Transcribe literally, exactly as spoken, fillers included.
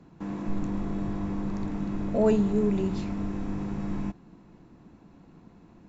ой юлий